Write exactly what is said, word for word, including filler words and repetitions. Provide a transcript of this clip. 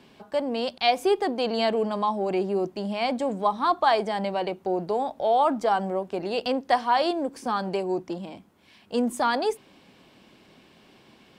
में ऐसी तब्दीलियां रूनुमा हो रही होती हैं जो वहां पाए जाने वाले पौधों और जानवरों के लिए इंतहाई नुकसानदेह होती हैं। इंसानी